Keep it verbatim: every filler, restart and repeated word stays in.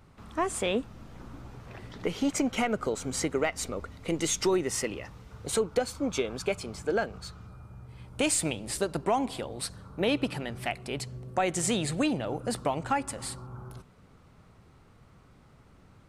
I see. The heat and chemicals from cigarette smoke can destroy the cilia, and so dust and germs get into the lungs. This means that the bronchioles may become infected by a disease we know as bronchitis.